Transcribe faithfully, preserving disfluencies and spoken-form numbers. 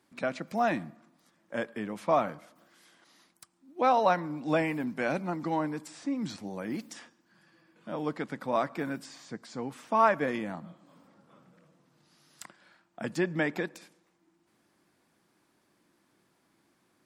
catch a plane at eight oh five. Well, I'm laying in bed, and I'm going, it seems late. I look at the clock, and it's six oh five a.m. I did make it.